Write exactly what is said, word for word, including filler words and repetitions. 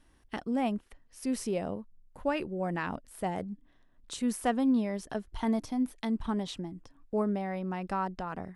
At length, Soussio, quite worn out, said, "Choose seven years of penitence and punishment, or marry my goddaughter."